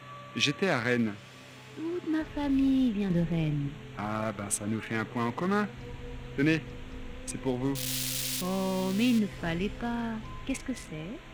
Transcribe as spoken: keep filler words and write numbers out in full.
J'étais à Rennes. Toute ma famille vient de Rennes. Ah ben ça nous fait un point en commun. Tenez, c'est pour vous. Oh, mais il ne fallait pas. Qu'est-ce que c'est ?